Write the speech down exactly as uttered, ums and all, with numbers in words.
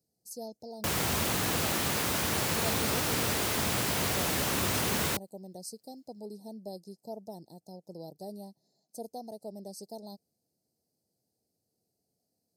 sial pelan. Merekomendasikan pemulihan bagi korban atau keluarganya, serta merekomendasikan langkah